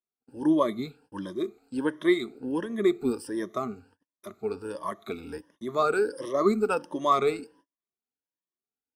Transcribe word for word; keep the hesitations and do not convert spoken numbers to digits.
உருவாகி உள்ளது. இவற்றை ஒருங்கிணைப்பு செய்யத்தான் தற்பொழுது ஆட்கள் இல்லை. இவ்வாறு ரவீந்திரநாத் குமாரை